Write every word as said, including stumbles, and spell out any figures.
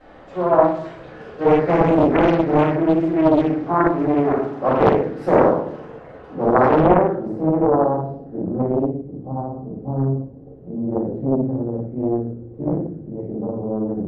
So, they can be very directly on the okay, so the liner, the single, the green, the top, the point, and you have a two color here, here, you can go over